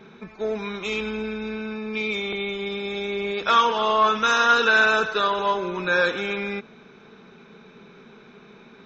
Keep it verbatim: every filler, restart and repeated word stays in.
إني أرى ما لا ترون إن